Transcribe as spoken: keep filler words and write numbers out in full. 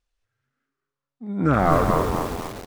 Nou...